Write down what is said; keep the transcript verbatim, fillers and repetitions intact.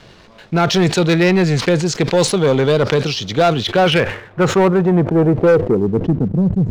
Načelnica odeljenja za inspekcijske poslove Olivera Petrušić-Gavrić kaže da su određeni prioriteti, ali da čita proces